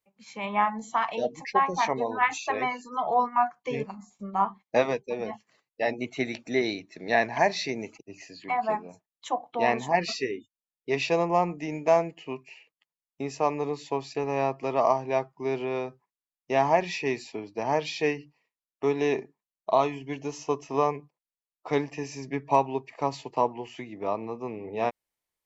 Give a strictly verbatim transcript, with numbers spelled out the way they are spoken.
bir şey. Yani sen Ya bu eğitim çok derken aşamalı bir üniversite şey. mezunu olmak değil aslında. Evet, Hani evet. Yani nitelikli eğitim. Yani her şey niteliksiz ülkede. evet, çok doğru Yani her söylüyorsun. şey. Yaşanılan dinden tut, insanların sosyal hayatları, ahlakları, ya her şey sözde. Her şey böyle A yüz birde satılan kalitesiz bir Pablo Picasso tablosu gibi, anladın mı? Yani